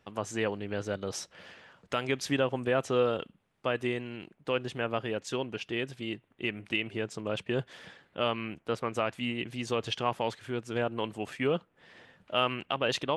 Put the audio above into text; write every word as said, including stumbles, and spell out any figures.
was sehr Universelles. Dann gibt es wiederum Werte, bei denen deutlich mehr Variation besteht, wie eben dem hier zum Beispiel, ähm, dass man sagt, wie, wie sollte Strafe ausgeführt werden und wofür. Ähm, aber ich glaube,